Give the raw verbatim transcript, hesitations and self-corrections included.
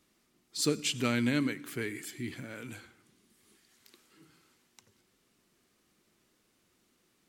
Such dynamic faith he had.